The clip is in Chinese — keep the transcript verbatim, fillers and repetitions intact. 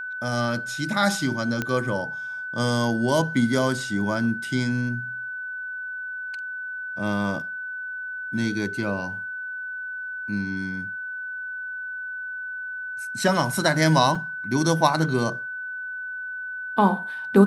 呃，其他喜欢的歌手，呃，我比较喜欢听，呃，那个叫，嗯，香港四大天王刘德华的歌。哦，